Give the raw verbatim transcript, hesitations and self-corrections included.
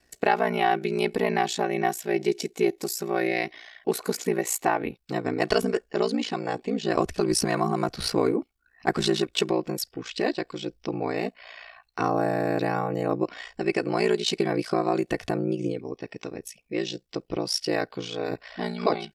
správania, aby neprenášali na svoje deti tieto svoje úzkostlivé stavy. Neviem, ja teraz rozmýšľam nad tým, že odkiaľ by som ja mohla mať tú svoju, akože, že čo bol ten spúšťač, akože to moje, ale reálne, lebo napríklad moji rodičia, keď ma vychovávali, tak tam nikdy nebolo takéto veci. Vieš, že to proste akože ani choď,